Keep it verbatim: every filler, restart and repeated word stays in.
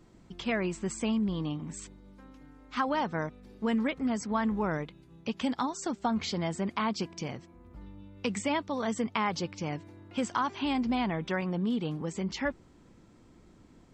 carries the same meanings. However, when written as one word, it can also function as an adjective. Example: as an adjective, his offhand manner during the meeting was interpreted